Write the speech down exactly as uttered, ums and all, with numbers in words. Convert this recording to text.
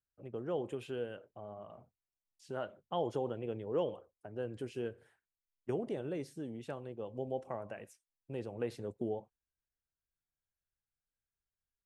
那个肉就是呃是澳洲的那个牛肉嘛，反正就是有点类似于像那个 Momo Paradise 那种类型的锅。